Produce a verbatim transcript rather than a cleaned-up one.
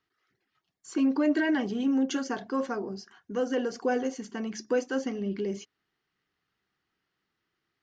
Se encuentran allí muchos sarcófagos, dos de los cuales están expuestos en la iglesia.